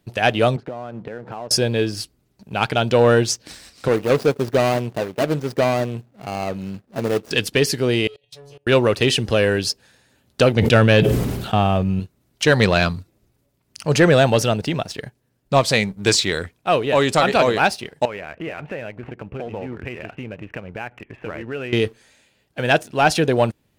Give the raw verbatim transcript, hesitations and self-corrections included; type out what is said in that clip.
Thad Young's gone. Darren Collison is knocking on doors. Corey Joseph is gone. Tyreek Evans is gone. Um, I mean, it's, it's basically real rotation players. Doug McDermott. Um, Jeremy Lamb. Oh, Jeremy Lamb wasn't on the team last year. No, I'm saying this year. Oh, yeah. Oh, you're talking, I'm talking oh, last year. Oh, yeah. Yeah, I'm saying like this is a completely new Patriots yeah. team that he's coming back to. So right. we really, I mean, that's last year they won